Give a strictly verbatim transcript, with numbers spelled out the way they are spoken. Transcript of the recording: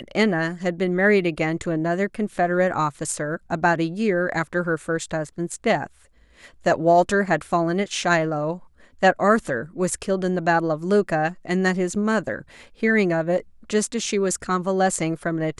Enna had been married again to another Confederate officer about a year after her first husband's death, that Walter had fallen at Shiloh, that Arthur was killed in the Battle of Luka, and that his mother, hearing of it just as she was convalescing from an